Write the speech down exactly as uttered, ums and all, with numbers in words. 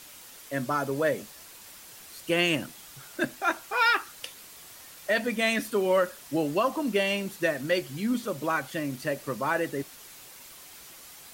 And by the way, scam. Epic Games Store will welcome games that make use of blockchain tech provided they